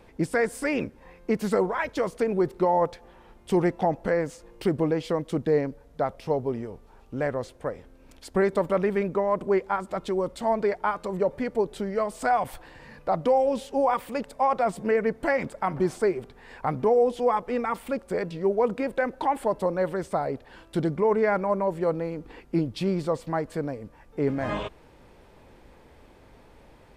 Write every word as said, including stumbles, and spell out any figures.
He says, sin, it is a righteous thing with God to recompense tribulation to them that trouble you. Let us pray. Spirit of the living God, we ask that you will turn the heart of your people to yourself, that those who afflict others may repent and be saved, and those who have been afflicted, you will give them comfort on every side, to the glory and honor of your name, in Jesus' mighty name. Amen.